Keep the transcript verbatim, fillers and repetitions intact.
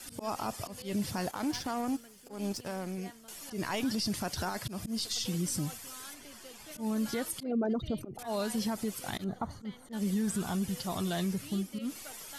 vorab auf jeden Fall anschauen und ähm, den eigentlichen Vertrag noch nicht schließen. Und jetzt gehen wir mal noch davon aus, ich habe jetzt einen absolut seriösen Anbieter online gefunden.